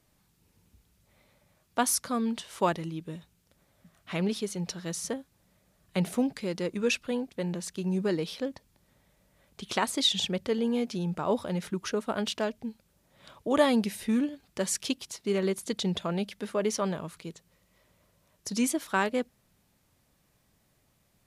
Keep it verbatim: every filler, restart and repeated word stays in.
Was kommt vor der Liebe? Heimliches Interesse? Ein Funke, der überspringt, wenn das Gegenüber lächelt? Die klassischen Schmetterlinge, die im Bauch eine Flugshow veranstalten? Oder ein Gefühl, das kickt wie der letzte Gin Tonic, bevor die Sonne aufgeht? Zu dieser Frage